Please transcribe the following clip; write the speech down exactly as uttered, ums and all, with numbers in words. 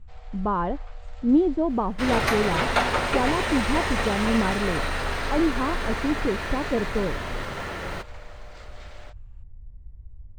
बाळ, मी जो बाहुला केला त्याला तुझ्या पित्याने मारले आणि हा अशी चेष्टा करतोय.